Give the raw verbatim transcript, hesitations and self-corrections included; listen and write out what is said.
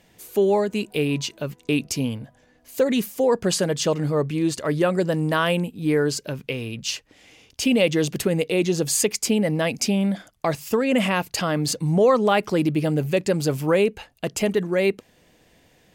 for the age of eighteen. thirty-four percent of children who are abused are younger than nine years of age. Teenagers between the ages of sixteen and nineteen are three and a half times more likely to become the victims of rape, attempted rape,